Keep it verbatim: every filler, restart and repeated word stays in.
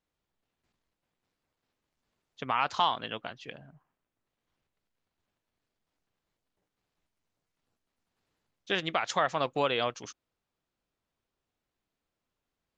就麻辣烫那种感觉。就是你把串儿放到锅里，然后煮熟。